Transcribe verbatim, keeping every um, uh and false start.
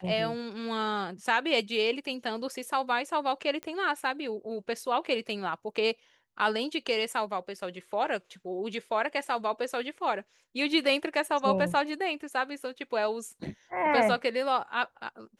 É Uhum. um- uma, sabe? É de ele tentando se salvar e salvar o que ele tem lá, sabe? O, o pessoal que ele tem lá. Porque além de querer salvar o pessoal de fora, tipo, o de fora quer salvar o pessoal de fora. E o de dentro quer salvar o Sim. pessoal de dentro, sabe? Então, tipo, é os, o pessoal É, que ele lo- a- a-